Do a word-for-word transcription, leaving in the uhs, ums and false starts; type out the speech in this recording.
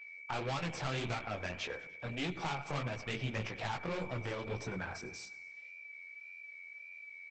I want to tell you about UpVenture, a new platform that's making venture capital available to the masses.